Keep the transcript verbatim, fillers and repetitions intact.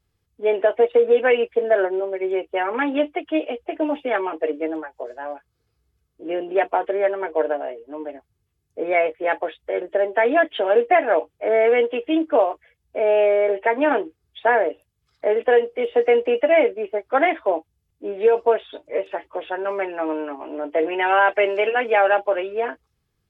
Y entonces ella iba diciendo los números y yo decía, mamá, ¿y este qué, este cómo se llama? Pero yo no me acordaba. De un día para otro ya no me acordaba del número. Ella decía, pues el treinta y ocho, el perro, el veinticinco, el cañón, ¿sabes? El setenta y tres, dice el conejo. Y yo, pues, esas cosas no me no, no, no terminaba de aprenderlas y ahora por ella